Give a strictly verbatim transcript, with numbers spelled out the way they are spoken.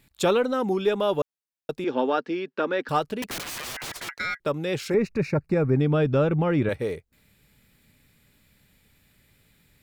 ચલણના મૂલ્યમાં વધી હોવાથી તમે ખાતરી તમને શ્રેષ્ઠ શક્ય વિનિમય દર મળી રહે.